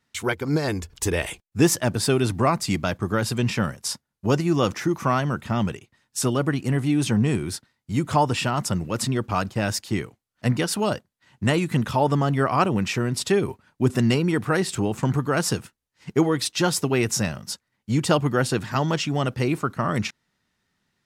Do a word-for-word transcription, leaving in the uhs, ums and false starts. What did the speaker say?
Recommend today. This episode is brought to you by Progressive Insurance. Whether you love true crime or comedy, celebrity interviews or news, you call the shots on what's in your podcast queue. And guess what? Now you can call them on your auto insurance too with the Name Your Price tool from Progressive. It works just the way it sounds. You tell Progressive how much you want to pay for car insurance.